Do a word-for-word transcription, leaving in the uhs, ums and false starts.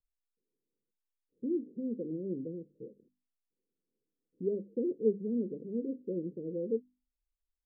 I have an iron back to it. Yes, that was one of the hardest things I've ever